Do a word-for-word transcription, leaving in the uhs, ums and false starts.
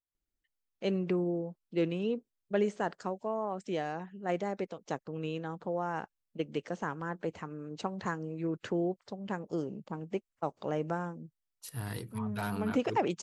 เอ็นดูเดี๋ยวนี้บริษัทเขาก็เสียรายได้ไปตรงจากตรงนี้เนาะเพราะว่าเด็กๆก็สามารถไปทำช่องทาง YouTube ช่องทางอื่นทาง TikTok อะไรบ้างใช่พอืมอดังบางทีก็นะปุ๊บแอบอิจ